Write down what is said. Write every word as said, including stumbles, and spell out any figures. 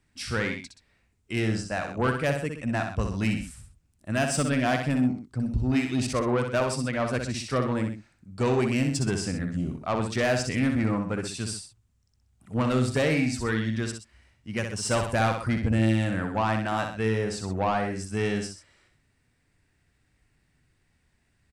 trait is that work ethic and that belief. And that's something I can completely struggle with. That was something I was actually struggling going into this interview. I was jazzed to interview him, but it's just one of those days where you just, you get the self-doubt creeping in, or why not this, or why is this?